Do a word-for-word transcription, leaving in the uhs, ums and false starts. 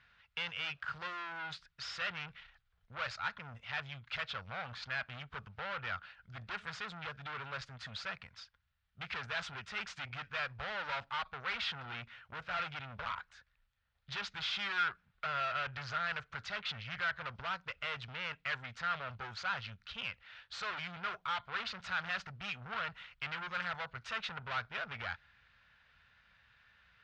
in a closed setting, Wes, I can have you catch a long snap and you put the ball down. The difference is we have to do it in less than two seconds because that's what it takes to get that ball off operationally without it getting blocked. Just the sheer uh, design of protections. You're not going to block the edge man every time on both sides. You can't. So you know operation time has to beat one, and then we're going to have our protection to block the other guy.